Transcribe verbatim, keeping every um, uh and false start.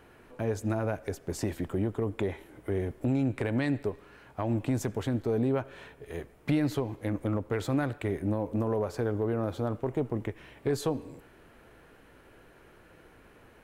es nada específico. Yo creo que eh, un incremento a un quince por ciento del I V A, eh, pienso en, en lo personal que no, no lo va a hacer el gobierno nacional. ¿Por qué? Porque eso